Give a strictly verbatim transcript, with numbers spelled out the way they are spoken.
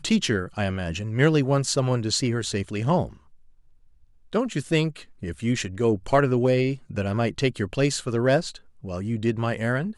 teacher, I imagine, merely wants someone to see her safely home. Don't you think, if you should go part of the way, that I might take your place for the rest, while you did my errand?